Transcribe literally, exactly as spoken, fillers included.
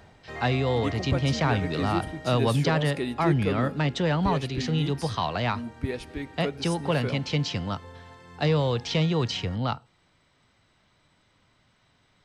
哎呦，这今天下雨了，呃，我们家这二女儿卖遮阳帽的这个生意就不好了呀。哎，结果过两天天晴了，哎呦，天又晴了。